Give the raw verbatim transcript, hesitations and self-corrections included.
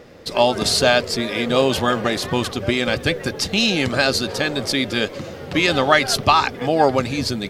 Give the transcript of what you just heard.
All the sets, he, he knows where everybody's supposed to be, and I think the team has a tendency to be in the right spot more when he's in the